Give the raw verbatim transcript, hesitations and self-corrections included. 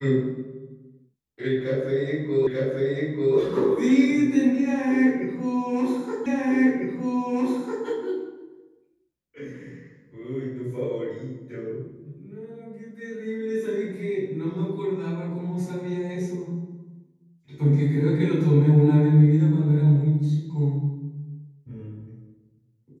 Mm, El café eco, café eco. Sí, tenía eco. Eco. Uy, tu favorito. No, qué terrible. ¿Sabes qué? No me acordaba cómo sabía eso. Porque creo que lo tomé una vez en mi vida cuando era muy chico. Mm.